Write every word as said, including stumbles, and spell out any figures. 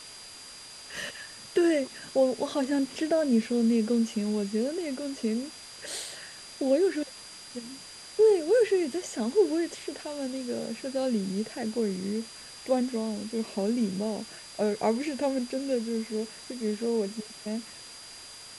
对，我我好像知道你说的那个共情，我觉得那个共情，我有时候，对，我有时候也在想，会不会是他们那个社交礼仪太过于端庄了，就是好礼貌，而而不是他们真的就是说，就比如说我今天。